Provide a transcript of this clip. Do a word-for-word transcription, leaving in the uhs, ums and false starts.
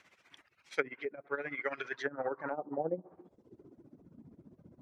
So you getting up early, you going to the gym and working out in the morning?